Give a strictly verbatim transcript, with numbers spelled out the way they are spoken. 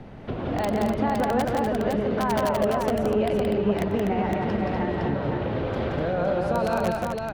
للمتابع ويصل للقارئ ويصل للمحبين يعني.